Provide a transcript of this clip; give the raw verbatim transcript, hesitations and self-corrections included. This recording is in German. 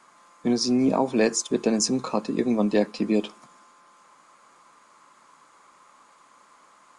Wenn du sie nie auflädst, wird deine SIM-Karte irgendwann deaktiviert.